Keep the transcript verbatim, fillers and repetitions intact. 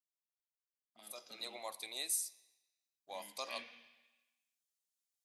هختار انياجو مارتينيز، وهختار